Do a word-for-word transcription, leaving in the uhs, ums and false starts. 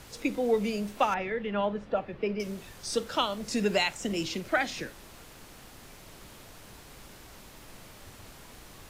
People were being fired and all this stuff if they didn't succumb to the vaccination pressure.